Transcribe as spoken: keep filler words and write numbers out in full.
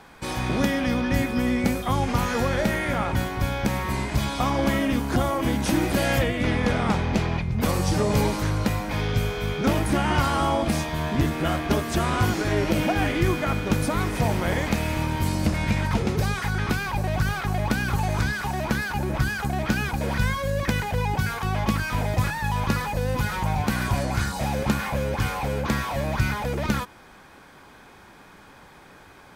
Will you leave me on my way, or will you call me today? No joke, no doubt, you got no time, baby. Hey, you got no time for me.